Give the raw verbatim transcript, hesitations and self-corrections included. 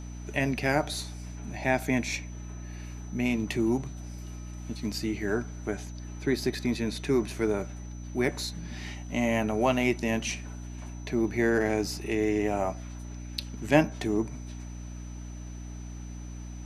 end caps, a half inch main tube, as you can see here, with three sixteenths inch tubes for the wicks, and a one eighth inch tube here as a uh, vent tube